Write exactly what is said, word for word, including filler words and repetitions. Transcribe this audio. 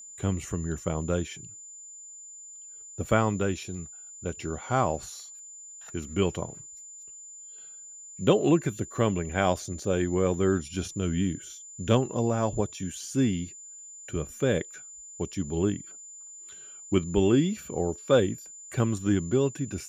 comes from your foundation. The foundation that your house is built on. Don't look at the crumbling house and say, well, there's just no use. Don't allow what you see to affect what you believe. With belief or faith comes the ability to